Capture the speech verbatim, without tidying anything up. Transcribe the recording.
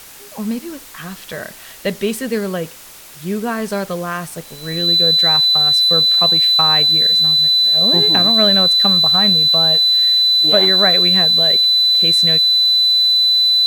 or maybe it was after, that basically they were like, you guys are the last like really good draft class for probably five years. And I was like, really? Mm-hmm. I don't really know what's coming behind me, but yeah. but you're right. We had like Casey Noe.